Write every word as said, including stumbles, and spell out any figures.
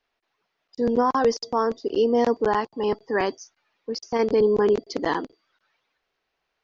Do not respond to email blackmail threats or send any money to them.